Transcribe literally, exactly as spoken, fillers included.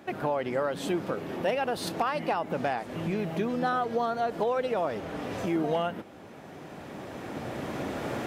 A cordy or a super. They got a spike out the back. You do not want a cordioid. You want